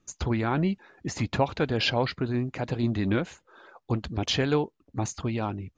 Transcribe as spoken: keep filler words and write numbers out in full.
Mastroianni ist die Tochter der Schauspielerin Catherine Deneuve und Marcello Mastroianni.